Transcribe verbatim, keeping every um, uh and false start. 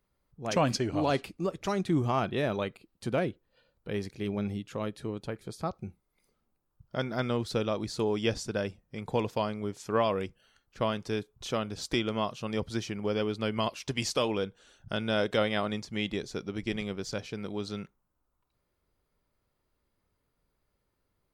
Like, trying too hard. Like, like trying too hard, yeah. Like today, basically, when he tried to overtake Verstappen. And and also, like we saw yesterday in qualifying with Ferrari, trying to trying to steal a march on the opposition where there was no march to be stolen, and uh, going out on intermediates at the beginning of a session that wasn't